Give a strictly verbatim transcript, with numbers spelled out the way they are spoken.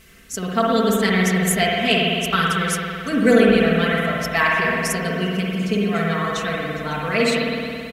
So a couple of the centers have said, hey, sponsors, we really need our minor folks back here so that we can continue our knowledge sharing and collaboration.